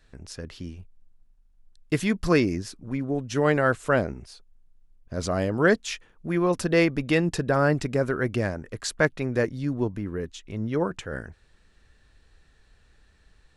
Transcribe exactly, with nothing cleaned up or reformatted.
and said he, "If you please, we will join our friends. As I am rich, we will today begin to dine together again, expecting that you will be rich in your turn."